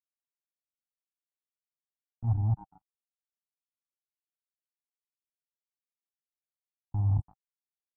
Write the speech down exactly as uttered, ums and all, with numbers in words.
Hı hı. Hıı.